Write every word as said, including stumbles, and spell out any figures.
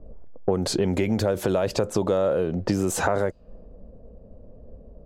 Und im Gegenteil, vielleicht hat sogar äh, dieses Harakiri